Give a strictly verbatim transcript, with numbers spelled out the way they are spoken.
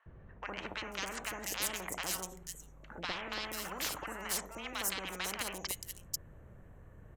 Und ich bin ganz, ganz ehrlich, also bei meinen Wunschkunden ist niemand, der die Mentalität